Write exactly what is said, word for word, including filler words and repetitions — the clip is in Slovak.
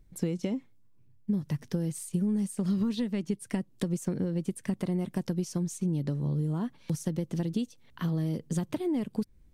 pracujete? No tak to je silné slovo, že vedecká, to by som, vedecká trenérka, to by som si nedovolila o sebe tvrdiť, ale za trenérku